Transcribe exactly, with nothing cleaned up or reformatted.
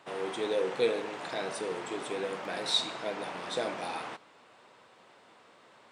我觉得我个人看的时候，我就觉得蛮喜欢的，好像把